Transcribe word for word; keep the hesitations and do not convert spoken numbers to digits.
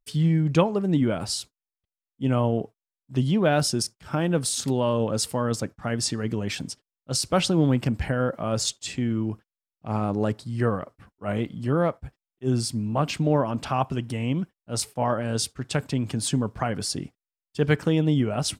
if you don't live in the U S, you know, the U S is kind of slow as far as like privacy regulations, especially when we compare us to uh, like Europe, right? Europe is much more on top of the game as far as protecting consumer privacy. Typically in the U S,